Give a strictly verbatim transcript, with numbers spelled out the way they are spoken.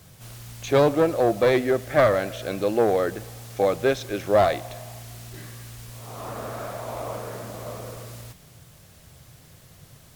Children, obey your parents in the Lord, for this is right.